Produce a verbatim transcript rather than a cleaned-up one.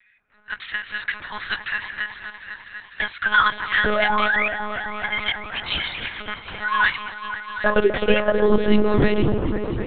Obsessive-compulsive personality is gone through it, but you see something wrong. Losing already.